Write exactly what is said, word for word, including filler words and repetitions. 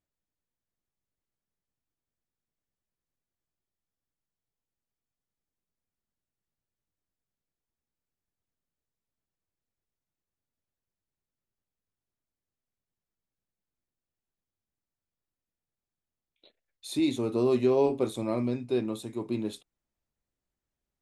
Sí, sobre todo yo personalmente, no sé qué opines